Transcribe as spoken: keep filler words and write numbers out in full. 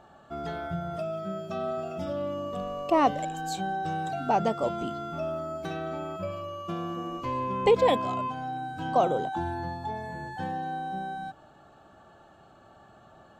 cabbage, বাঁধাকপি, bitter gourd, করলা,